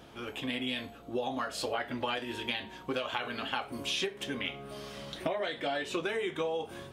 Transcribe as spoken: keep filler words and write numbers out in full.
the Canadian Walmart so I can buy these again without having them have them shipped to me. Alright guys, so there you go.